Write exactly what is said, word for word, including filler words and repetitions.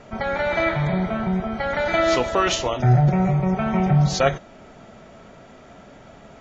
So first one, second.